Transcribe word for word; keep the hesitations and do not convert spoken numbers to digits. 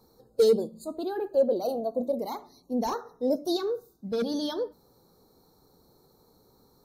Table. So periodic டேபிள்ல இவங்க கொடுத்திருக்கிற இந்த லித்தியம், பெரிலியம்,